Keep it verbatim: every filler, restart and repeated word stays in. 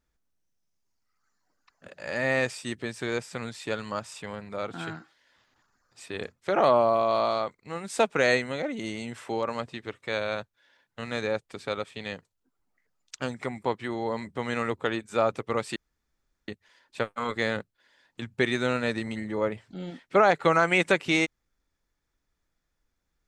Eh sì, penso che adesso non sia il massimo andarci. Ah, Sì, però non saprei, magari informati perché non è detto se alla fine è anche un po' più, un po' meno localizzato, però sì, diciamo che il periodo non è dei migliori. mm. Però ecco, una meta che